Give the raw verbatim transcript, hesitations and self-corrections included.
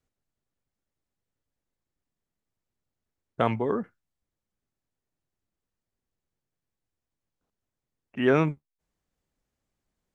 Tambor? Criando